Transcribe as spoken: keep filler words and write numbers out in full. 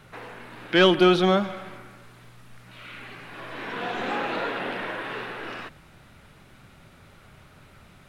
Bill Duursema.